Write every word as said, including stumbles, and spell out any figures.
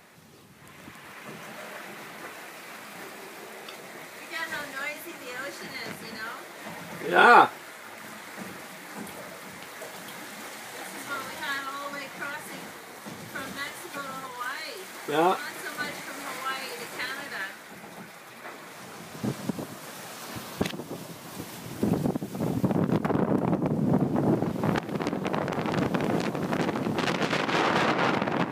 Yeah. This is what we had all the way crossing from Mexico to Hawaii. Yeah. Not so much from Hawaii to Canada.